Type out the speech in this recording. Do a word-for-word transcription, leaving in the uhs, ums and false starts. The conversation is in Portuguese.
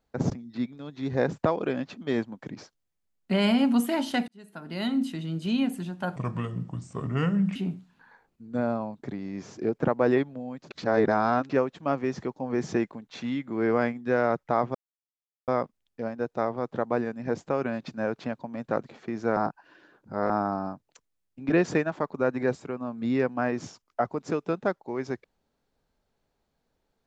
assim, digno de restaurante mesmo, Cris. É, você é chefe de restaurante hoje em dia? Você já está trabalhando com restaurante? Não, Cris, eu trabalhei muito no Chairá, e a última vez que eu conversei contigo, eu ainda estava eu ainda estava trabalhando em restaurante, né? Eu tinha comentado que fiz a, a... Ingressei na faculdade de gastronomia, mas aconteceu tanta coisa